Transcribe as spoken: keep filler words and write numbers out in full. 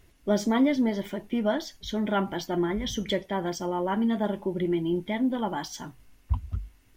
Les malles més efectives són rampes de malla subjectades a la làmina de recobriment intern de la bassa.